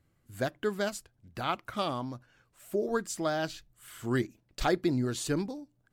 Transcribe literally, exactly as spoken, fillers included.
vectorvest.com forward slash free. Type in your symbol,